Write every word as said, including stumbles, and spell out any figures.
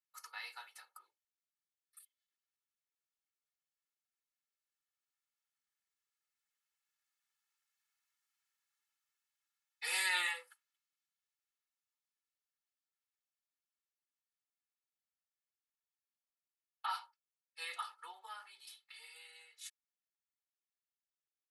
とか映画見たく。へえ。あ、えー、あ、ローバーミリー。えー、